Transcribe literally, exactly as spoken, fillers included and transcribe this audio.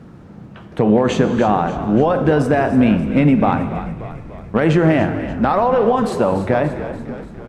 To worship God. What does that mean? Anybody? Raise your hand. Not all at once though, okay?